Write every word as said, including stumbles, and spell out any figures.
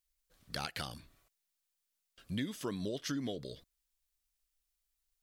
dot com. New from Moultrie Mobile.